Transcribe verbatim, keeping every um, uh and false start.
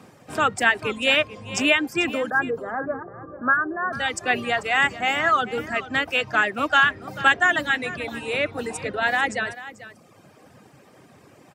उपचार के लिए जीएमसी डोडा ले जाया गया। मामला दर्ज कर लिया गया है और दुर्घटना के कारणों का पता लगाने के लिए पुलिस के द्वारा जांच